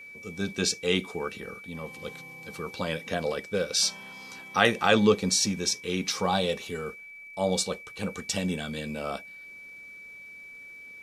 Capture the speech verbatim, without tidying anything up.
this A chord here, you know, like if we were playing it kind of like this, I, I look and see this A triad here, almost like kind of pretending I'm in, uh,